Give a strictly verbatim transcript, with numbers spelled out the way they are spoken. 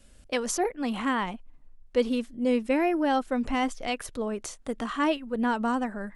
It was certainly high, but he knew very well from past exploits that the height would not bother her.